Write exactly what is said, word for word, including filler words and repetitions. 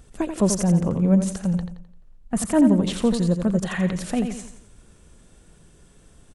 Frightful scandal, you understand. A scandal which forces a brother to hide his face.